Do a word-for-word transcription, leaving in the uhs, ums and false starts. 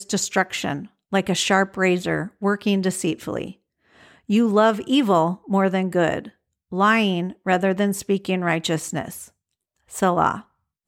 destruction, like a sharp razor working deceitfully. You love evil more than good, lying rather than speaking righteousness. Selah.